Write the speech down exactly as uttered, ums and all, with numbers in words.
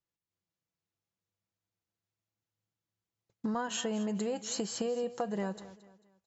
маша и медведь все серии подряд